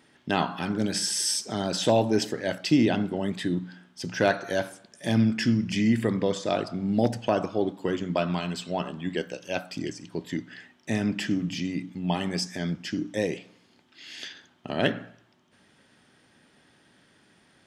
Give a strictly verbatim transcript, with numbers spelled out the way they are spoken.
Now, I'm going to uh, solve this for F T. I'm going to subtract F M two G from both sides, multiply the whole equation by minus one, and you get that F T is equal to M two G minus M two A. All right?